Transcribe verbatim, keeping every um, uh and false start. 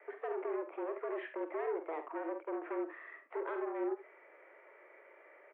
Was dann garantiert wurde später mit der Covid-Impfung zum Argument,